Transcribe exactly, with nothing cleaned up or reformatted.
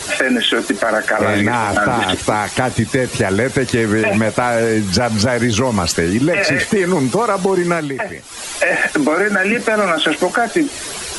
φαίνεσαι ότι παρακαλάς. Ε, να, αυτά, αυτά, κάτι τέτοια λέτε και ε, μετά τζατζαριζόμαστε. Οι λέξεις ε, φτύνουν, τώρα μπορεί να λείπει. Ε, ε, μπορεί να λείπει, αλλά να σας πω κάτι.